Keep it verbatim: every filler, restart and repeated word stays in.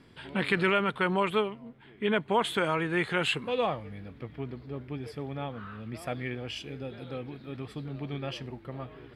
neke dileme koje možda i ne postoje, ali da ih rešimo. Pa dobro, da bude sve u nama, da mi sami, da sudbine budu u našim rukama.